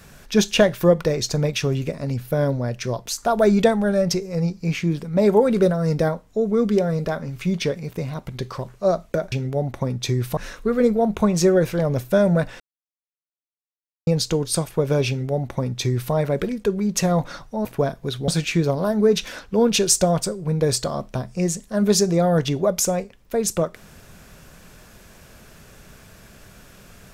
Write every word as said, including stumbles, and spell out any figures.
Just check for updates to make sure you get any firmware drops. That way you don't run into any issues that may have already been ironed out or will be ironed out in future if they happen to crop up. But in one point two five, we're running one point oh three on the firmware. Installed software version one point two five. I believe the retail software was one. Also choose our language, launch at startup, Windows Startup that is, and visit the R O G website, Facebook.